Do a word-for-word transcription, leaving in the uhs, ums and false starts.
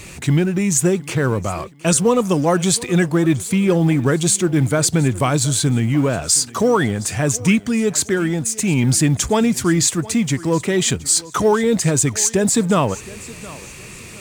communities they care about. As one of the largest integrated fee-only registered investment advisors in the U S, Corient has deeply experienced teams in twenty-three strategic locations. Corient has extensive knowledge